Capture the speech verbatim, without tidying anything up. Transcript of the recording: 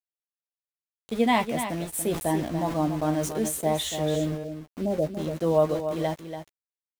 Úgyhogy én elkezdtem így szépen magamban az összes negatív dolgot, illetve